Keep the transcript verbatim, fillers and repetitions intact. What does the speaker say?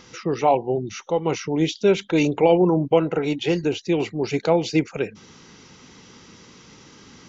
diversos àlbums com a solistes que inclouen un bon reguitzell d'estils musicals diferents.